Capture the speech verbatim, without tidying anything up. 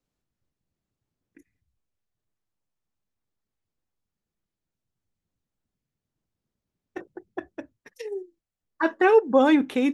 Até o banho quente